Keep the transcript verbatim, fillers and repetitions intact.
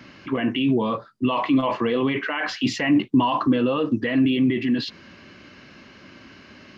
twenty were blocking off railway tracks. He sent Mark Miller, then the indigenous